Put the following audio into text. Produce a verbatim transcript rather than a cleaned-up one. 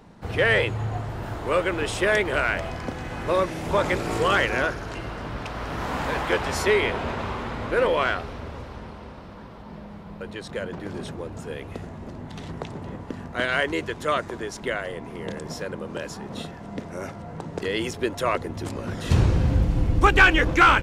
Kane, welcome to Shanghai. Long fucking flight, huh? Good to see you. Been a while. I just gotta do this one thing. I, I need to talk to this guy in here and send him a message. Huh? Yeah, he's been talking too much. Put down your gun!